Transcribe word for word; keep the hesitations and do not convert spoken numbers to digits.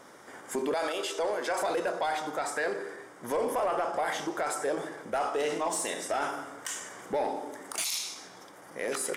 futuramente. Então já falei da parte do castelo, vamos falar da parte do castelo da P R novecentos, tá? Bom, essa